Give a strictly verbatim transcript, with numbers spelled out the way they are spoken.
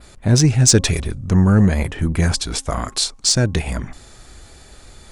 As he hesitated, the mermaid, who guessed his thoughts, said to him,